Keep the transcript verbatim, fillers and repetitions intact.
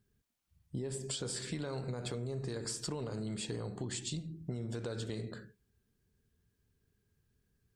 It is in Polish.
Jest przez chwilę naciągnięty jak struna, nim się ją puści, nim wyda dźwięk.